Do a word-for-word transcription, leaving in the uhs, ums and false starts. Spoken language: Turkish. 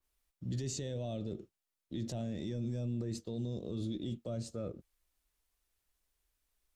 Bir de şey vardı. Bir tane yan, yanında işte onu Özgür ilk başta